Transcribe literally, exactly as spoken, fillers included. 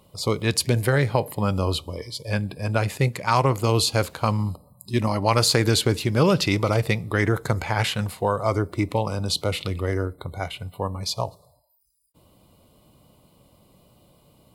So it's been very helpful in those ways. And and I think out of those have come, you know, I want to say this with humility, but I think greater compassion for other people and especially greater compassion for myself.